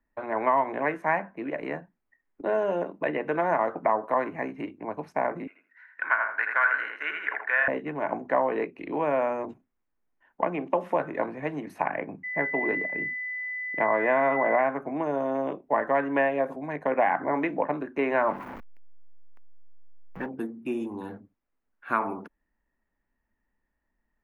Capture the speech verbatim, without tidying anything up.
Nghèo ngon vẫn lấy xác, kiểu vậy á. Nó bởi vậy tôi nói rồi, khúc đầu coi thì hay thiệt, nhưng mà khúc sau thì mà để coi để giải trí thì ok, chứ mà ông coi để kiểu uh, quá nghiêm túc á, thì ông sẽ thấy nhiều sạn, theo tôi là vậy. Rồi uh, ngoài ra tôi cũng uh, ngoài coi anime ra tôi cũng hay coi rạp, không biết bộ Thám Tử Kiên không? Thám Tử Kiên hả? Không.